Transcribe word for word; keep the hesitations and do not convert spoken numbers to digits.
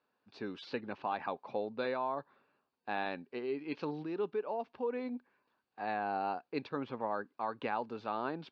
to signify how cold they are. And it, it's a little bit off-putting uh, in terms of our, our gal designs,